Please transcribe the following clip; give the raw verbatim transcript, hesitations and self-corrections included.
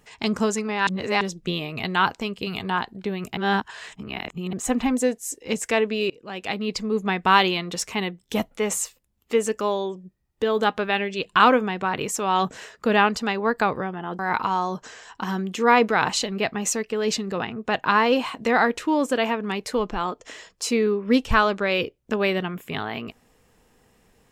and closing my eyes and just being and not thinking and not doing anything. Sometimes it's it's got to be like I need to move my body and just kind of get this physical buildup of energy out of my body. So I'll go down to my workout room and I'll, or I'll um, dry brush and get my circulation going. But I there are tools that I have in my tool belt to recalibrate the way that I'm feeling.